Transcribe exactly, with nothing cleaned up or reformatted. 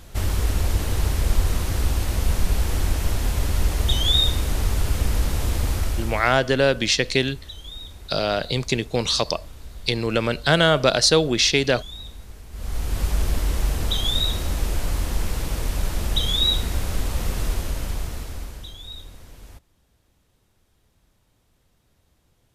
المعادلة بشكل آه يمكن يكون خطأ، إنه لما أنا بأسوي الشيء ده